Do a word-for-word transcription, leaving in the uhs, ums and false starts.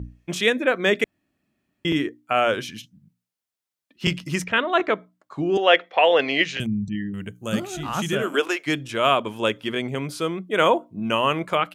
And she ended up making he uh she, he he's kind of like a cool like Polynesian dude. Like oh, she awesome. she did a really good job of like giving him some, you know, non-Caucasian